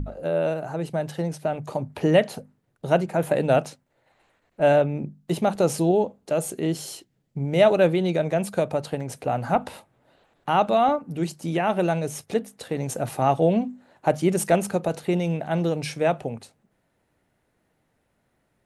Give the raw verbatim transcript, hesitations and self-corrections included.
äh, habe ich meinen Trainingsplan komplett radikal verändert. Ähm, ich mache das so, dass ich mehr oder weniger einen Ganzkörpertrainingsplan habe, aber durch die jahrelange Split-Trainingserfahrung hat jedes Ganzkörpertraining einen anderen Schwerpunkt.